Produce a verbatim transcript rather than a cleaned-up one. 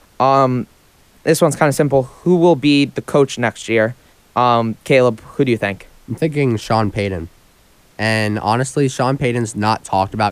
Um, this one's kind of simple. Who will be the coach next year? Um, Caleb, who do you think? I'm thinking Sean Payton. And honestly, Sean Payton's not talked about